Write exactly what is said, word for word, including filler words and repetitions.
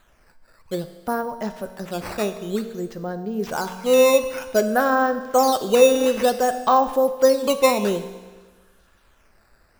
With a final effort as I sank weakly to my knees, I hurled the nine thought waves at that awful thing before me.